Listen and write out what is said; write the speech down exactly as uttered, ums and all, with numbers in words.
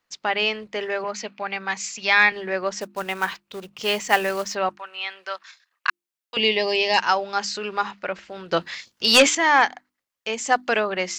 transparente, luego se pone más cian, luego se pone más turquesa, luego se va poniendo azul y luego llega a un azul más profundo. Y esa, esa progresión